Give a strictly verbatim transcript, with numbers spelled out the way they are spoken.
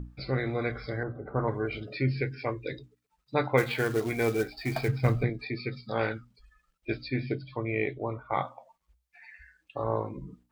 It's running Linux, so here's the kernel version two six something. Not quite sure, but we know that it's two six something, two six nine, just two six twenty-eight, one hop. Um,